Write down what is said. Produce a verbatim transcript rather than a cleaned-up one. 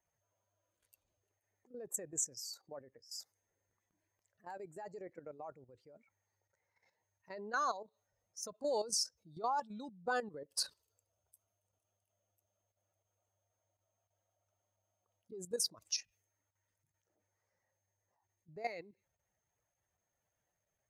Let's say this is what it is. I have exaggerated a lot over here. And now suppose your loop bandwidth is this much. Then